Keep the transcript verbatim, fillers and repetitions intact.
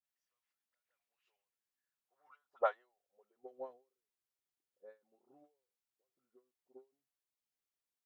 Bayo mo le mo ngwa hore eh moruo wa Phil Jones Kroon